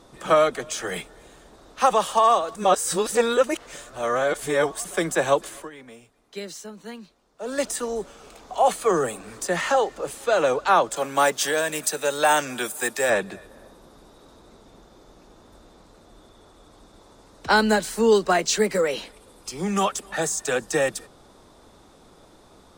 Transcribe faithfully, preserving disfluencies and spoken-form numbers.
Purgatory. Have a heart, muscles in loving. Alright, feel something to help free me. Give something? A little offering to help a fellow out on my journey to the land of the dead. I'm not fooled by trickery. Do not pester dead